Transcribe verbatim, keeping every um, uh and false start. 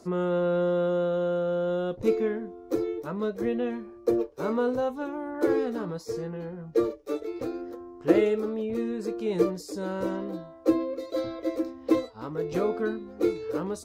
I'm a picker, I'm a grinner, I'm a lover, and I'm a sinner. Play my music in the sun. I'm a joker, I'm a